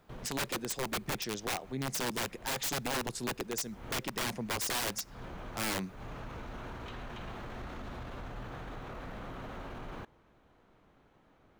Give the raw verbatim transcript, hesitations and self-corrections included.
to look at this whole big picture as well. We need to like actually be able to look at this and break it down from both sides. Um,